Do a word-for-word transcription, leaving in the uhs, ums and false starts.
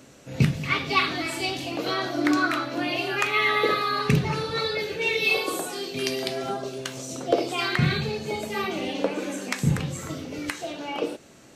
I got my thinking of the long way around. The one with brilliance of you. It's a mountain to sunny, it's just nice to be shivered.